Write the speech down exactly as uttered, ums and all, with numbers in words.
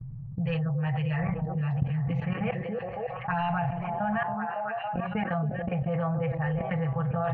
de los materiales de las diferentes sedes a Barcelona, desde donde, desde donde sale, desde Puerto Barcelona.